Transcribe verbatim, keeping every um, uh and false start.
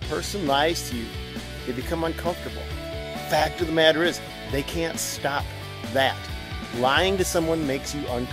person lies to you, they become uncomfortable. Fact of the matter is, they can't stop that. Lying to someone makes you uncomfortable.